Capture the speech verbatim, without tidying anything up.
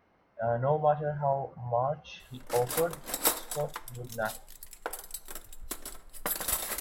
Uh, no matter how much he offered, Scott would not.